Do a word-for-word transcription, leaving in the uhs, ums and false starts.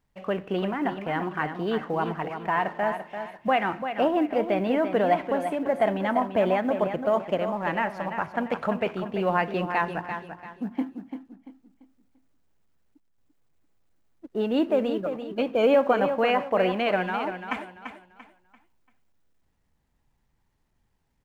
el clima, nos quedamos aquí y jugamos a las cartas. Bueno, es entretenido, pero después siempre terminamos peleando porque todos queremos ganar. Somos bastante competitivos aquí en casa. Y ni te digo, ni te digo cuando juegas por dinero, ¿no?